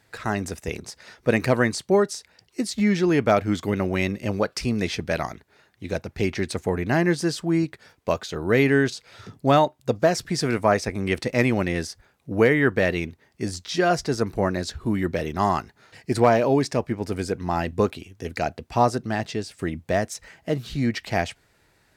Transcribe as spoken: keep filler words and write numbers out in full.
kinds of things. But in covering sports, it's usually about who's going to win and what team they should bet on. You got the Patriots or forty-niners this week, Bucks or Raiders. Well, the best piece of advice I can give to anyone is where you're betting is just as important as who you're betting on. It's why I always tell people to visit MyBookie. They've got deposit matches, free bets, and huge cash